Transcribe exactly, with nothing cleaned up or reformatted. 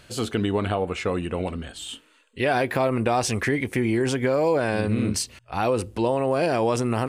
This is going to be one hell of a show you don't want to miss. Yeah, I caught him in Dawson Creek a few years ago, and mm-hmm. I was blown away. I wasn't